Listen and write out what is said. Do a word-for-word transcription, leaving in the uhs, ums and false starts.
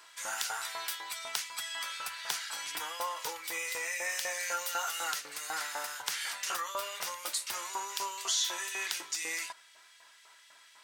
Но умела она тронуть души людей.